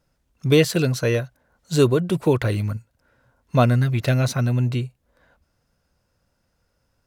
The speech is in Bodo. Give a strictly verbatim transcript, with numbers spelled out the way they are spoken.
बे सोलोंसाया जोबोद दुखुआव थायोमोन, मानोना बिथाङा सानोमोन दि